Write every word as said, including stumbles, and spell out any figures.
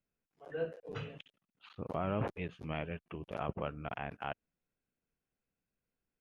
Swarov is married to Aparna, an artist.